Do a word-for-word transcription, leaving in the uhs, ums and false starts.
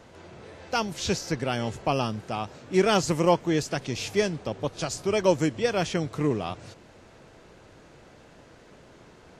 Tam wszyscy grają w palanta i raz w roku jest takie święto, podczas którego wybiera się króla.